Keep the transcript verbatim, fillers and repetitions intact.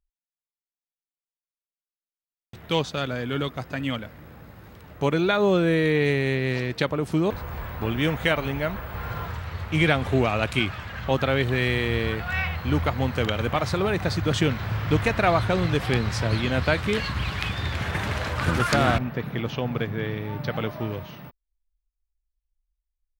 La de Lolo Castañola. Por el lado de Chapalú Fútbol volvió un Hurlingham y gran jugada aquí, otra vez de Lucas Monteverde para salvar esta situación. Lo que ha trabajado en defensa y en ataque está antes que los hombres de Chapalú Fútbol.